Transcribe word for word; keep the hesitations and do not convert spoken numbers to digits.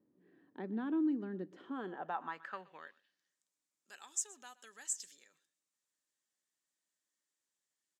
I've not only learned a ton about my cohort, but also about the rest of you.